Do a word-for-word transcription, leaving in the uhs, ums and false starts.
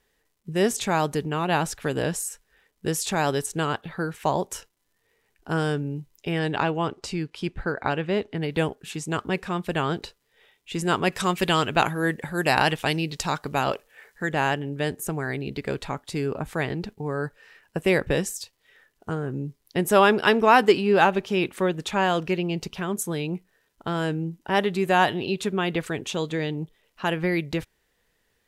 This child did not ask for this. This child, it's not her fault. Um, and I want to keep her out of it. And I don't, she's not my confidant. She's not my confidant about her, her dad. If I need to talk about her dad and vent somewhere, I need to go talk to a friend or a therapist. Um, and so I'm, I'm glad that you advocate for the child getting into counseling. Um, I had to do that, and each of my different children had a very different